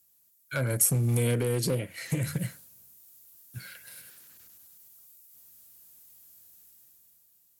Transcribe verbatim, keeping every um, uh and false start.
Evet, N B C.